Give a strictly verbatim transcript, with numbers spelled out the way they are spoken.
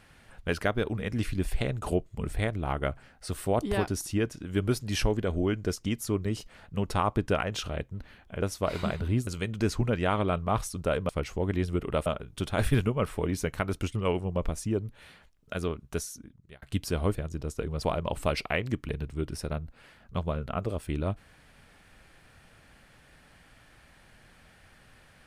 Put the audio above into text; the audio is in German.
Weil es gab ja unendlich viele Fangruppen und Fanlager, sofort ja. protestiert, wir müssen die Show wiederholen, das geht so nicht, Notar bitte einschreiten. Das war immer ein Riesen. Also wenn du das hundert Jahre lang machst und da immer falsch vorgelesen wird oder total viele Nummern vorliest, dann kann das bestimmt auch irgendwo mal passieren. Also das ja, gibt es ja häufig, dass da irgendwas vor allem auch falsch eingeblendet wird, ist ja dann nochmal ein anderer Fehler.